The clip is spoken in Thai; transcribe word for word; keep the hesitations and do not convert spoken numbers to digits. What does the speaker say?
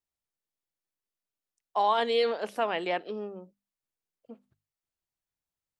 อ๋อ อันนี้ อ สมัยเรียน อืม อือ